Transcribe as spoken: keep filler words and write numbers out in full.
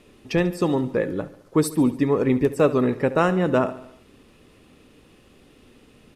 Cenzo Montella, quest'ultimo rimpiazzato nel Catania da